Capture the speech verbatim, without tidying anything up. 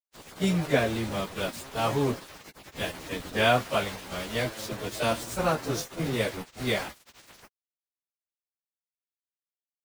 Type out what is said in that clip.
hingga lima belas tahun dan denda paling banyak sebesar seratus miliar rupiah.